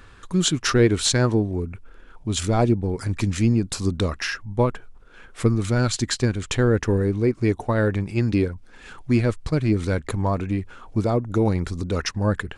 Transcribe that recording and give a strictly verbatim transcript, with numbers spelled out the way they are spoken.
exclusive trade of sandalwood was valuable and convenient to the Dutch, but from the vast extent of territory lately acquired in India, we have plenty of that commodity without going to the Dutch market.